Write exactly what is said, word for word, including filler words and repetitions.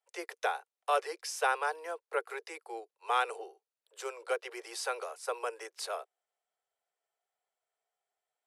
तिक्ता अधिक सामान्य प्रकृतिको मान हो जुन गतिविधिसँग सम्बन्धित छ।